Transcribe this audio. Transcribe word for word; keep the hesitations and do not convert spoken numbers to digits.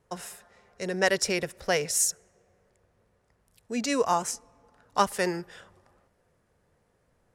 in a meditative place. We do often